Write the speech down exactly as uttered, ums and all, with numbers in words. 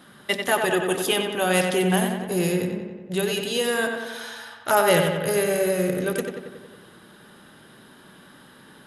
Está, pero por ejemplo, a ver, ¿qué más? Eh, yo diría, a ver, eh, lo que